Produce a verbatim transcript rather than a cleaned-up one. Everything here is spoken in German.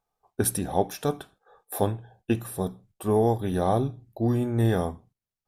ist die Hauptstadt von Äquatorial-Guinea.